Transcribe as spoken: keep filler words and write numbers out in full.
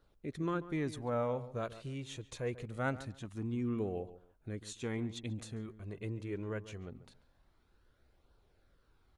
It might be as well that he should take advantage of the new law and exchange into an Indian regiment.